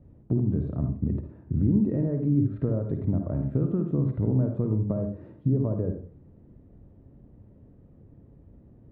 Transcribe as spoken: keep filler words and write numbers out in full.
Bundesamt mit. Windenergie steuerte knapp ein Viertel zur Stromerzeugung bei. Hier war der